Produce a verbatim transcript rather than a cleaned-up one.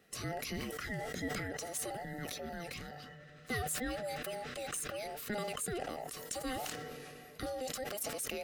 Okay, compared to something like America. That's why we bring big screen for an excitement to that. A little bit of escape.